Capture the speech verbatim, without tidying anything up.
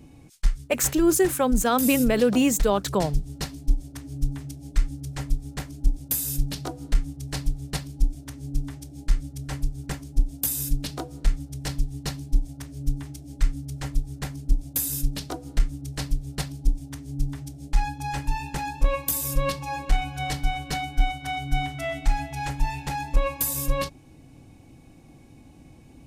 Exclusive from Zambian Melodies dot com.